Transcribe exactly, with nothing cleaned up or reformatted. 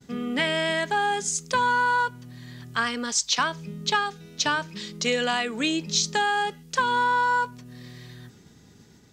never stop. I must chuff, chuff, chuff till I reach the top.